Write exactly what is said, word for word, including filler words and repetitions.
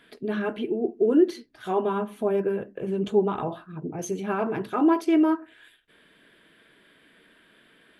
eine H P U und Traumafolgesymptome auch haben. Also sie haben ein Traumathema